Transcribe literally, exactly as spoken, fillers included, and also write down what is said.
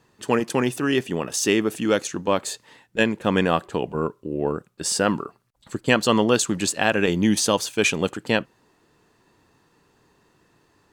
twenty twenty-three, if you want to save a few extra bucks, then come in October or December. For camps on the list, we've just added a new self-sufficient lifter camp.